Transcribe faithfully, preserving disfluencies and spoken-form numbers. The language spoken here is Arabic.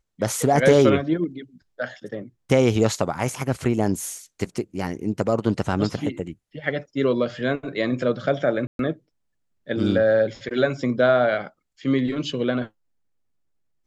بس بقى شغال الشغلانه تايه. دي وتجيب دخل تاني. تايه يا اسطى بقى، عايز حاجه فريلانس تفت... يعني انت برضو انت فاهمان في بص، الحته في دي. في حاجات كتير والله فريلانس. يعني انت لو دخلت على الانترنت ال- امم. الفريلانسنج ده في مليون شغلانه